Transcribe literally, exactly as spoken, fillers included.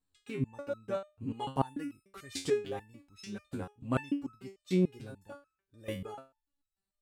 ꯀꯤ ꯃꯇꯝꯗ ꯃꯄꯥꯟꯗꯒꯤ ꯈ꯭ꯔꯤꯁꯇꯤꯌꯟ ꯂꯥꯏꯅꯤꯡ ꯄꯨꯁꯤꯜꯂꯛꯇꯨꯅ ꯃꯅꯤꯄꯨꯔꯒꯤ ꯆꯤꯡꯒꯤ ꯂꯝꯗ ꯂꯩꯕ